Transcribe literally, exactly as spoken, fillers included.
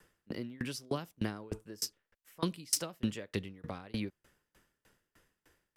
and you're just left now with this funky stuff injected in your body. You